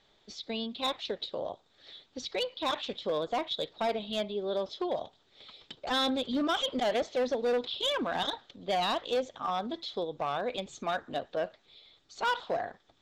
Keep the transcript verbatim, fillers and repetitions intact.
the screen capture tool. The screen capture tool is actually quite a handy little tool. Um, you might notice there's a little camera that is on the toolbar in Smart Notebook software.